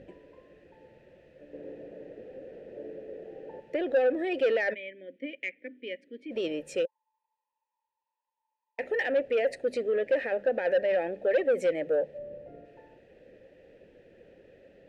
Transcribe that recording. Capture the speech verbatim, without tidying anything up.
তেল গরম হয়ে গেলে আমি এর মধ্যে এক কাপ পেঁয়াজ কুচি দিয়ে দিচ্ছি। এখন আমি পেঁয়াজ কুচিগুলোকে হালকা বাদামি রং করে ভেজে নেব।